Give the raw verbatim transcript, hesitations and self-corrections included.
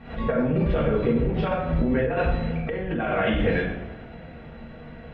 Mucha, pero que mucha humedad en la raíz, en el